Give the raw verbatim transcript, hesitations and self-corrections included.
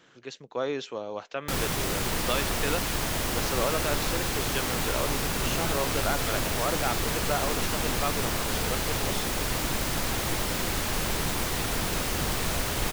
الجسم كويس و واهتم بال بالدايت وكده، بس باقول لك هاشترك في الgym من أول الشهر وأفضل قاعد مريّح وأرجع أبتدي بقى أول الشهر اللي بعده لمّا الاشتراك يخلص.